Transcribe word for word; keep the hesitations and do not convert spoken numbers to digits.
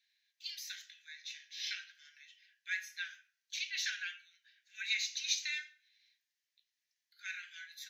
Իմ սրտով էլ չէ, շատ բաներ, բայց դա չի նշանակում, որ ես ճիշտ եմ կառավարությունը